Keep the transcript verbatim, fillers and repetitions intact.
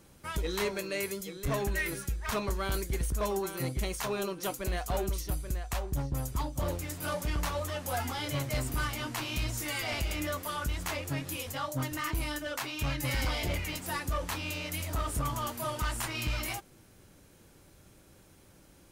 Eliminating you posers, come around to get exposed and can't swim, don't jump in that ocean. I'm focused, low and rolling, but money, that's my ambition. Stacking up all this paper, kid, though when I handle business. Money, bitch, I go get it, hustle hard for my city.